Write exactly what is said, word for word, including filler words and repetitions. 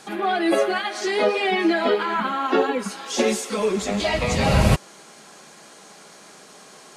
What is flashing in her eyes? She's going to get you.